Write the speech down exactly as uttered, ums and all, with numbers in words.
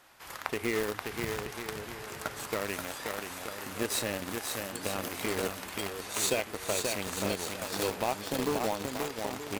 to here, to here, to here, starting, starting, this end, this end, down to here, here, sacrificing the middle. So box number one,